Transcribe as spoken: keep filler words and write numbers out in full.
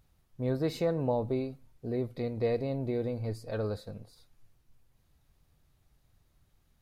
Musician Moby lived in Darien during his adolescence.